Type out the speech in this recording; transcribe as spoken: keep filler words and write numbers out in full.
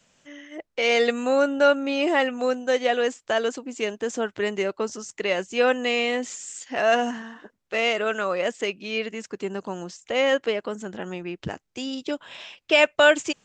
El mundo, mija, el mundo ya lo está lo suficiente sorprendido con sus creaciones. Ah, pero no voy a seguir discutiendo con usted. Voy a concentrarme en mi platillo. Que por cierto.